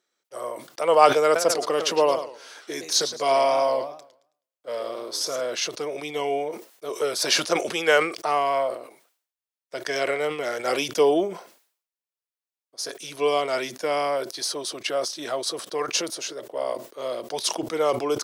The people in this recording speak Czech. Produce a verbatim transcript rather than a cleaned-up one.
Ta nová generace pokračovala i třeba se Shotem Umínou, se Shotem Umínem a také Renem Naritou. Vlastně Evil a Narita, ti jsou součástí House of Torture, což je taková podskupina Bullet